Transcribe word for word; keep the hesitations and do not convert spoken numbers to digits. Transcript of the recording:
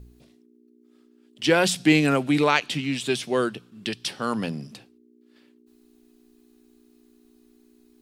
Just being, and we like to use this word, determined.